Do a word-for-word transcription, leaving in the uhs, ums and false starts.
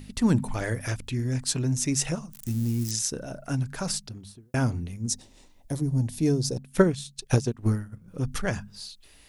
To inquire after your Excellency's health in these uh, unaccustomed surroundings. Everyone feels at first, as it were, oppressed.